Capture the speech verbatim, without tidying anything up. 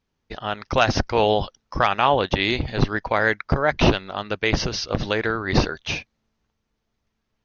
on classical chronology has required correction on the basis of later research.